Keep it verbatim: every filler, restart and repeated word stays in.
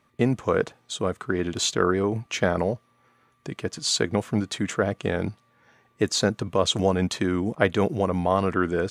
input. So I've created a stereo channel that gets its signal from the two track in. It's sent to bus one and two. I don't want to monitor this.